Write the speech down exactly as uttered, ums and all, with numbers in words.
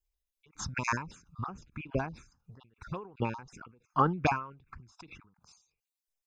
its mass must be less than the total mass of its unbound constituents.